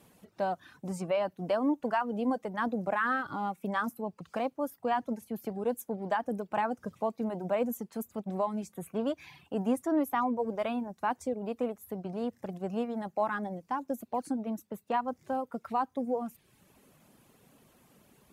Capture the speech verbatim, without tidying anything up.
да, да живеят отделно, тогава да имат една добра а, финансова подкрепа, с която да си осигурят свободата да правят каквото им е добре и да се чувстват доволни и щастливи. Единствено и само благодарение на това, че родителите са били предвидливи на по-ранен етап, да започнат да им спестяват а, каквато